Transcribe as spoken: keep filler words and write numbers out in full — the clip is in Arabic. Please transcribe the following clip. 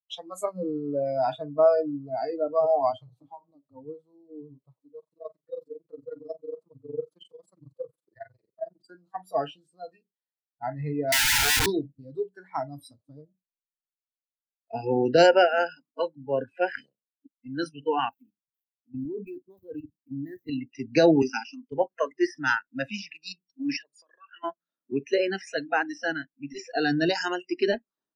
عشان مثلا ال... عشان بقى العيلة بقى وعشان صحابنا اتجوزوا وتحت ضغط بقى تتجوز انت ازاي لغاية دلوقتي ما اتجوزتش واصلا مختلف يعني فاهم سن خمسة وعشرين سنة دي يعني هي يا دوب يا دوب تلحق نفسك فاهم. اهو ده بقى اكبر فخ الناس بتقع فيه. من وجهة نظري الناس اللي بتتجوز عشان تبطل تسمع مفيش جديد ومش هتفرحنا، وتلاقي نفسك بعد سنة بتسأل انا ليه عملت كده،